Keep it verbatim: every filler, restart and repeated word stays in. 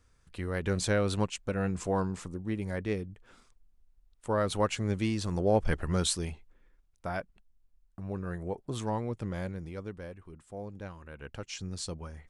you, I don't say I was much better informed for the reading I did, for I was watching the V's on the wallpaper mostly. That, I'm wondering what was wrong with the man in the other bed who had fallen down at a touch in the subway.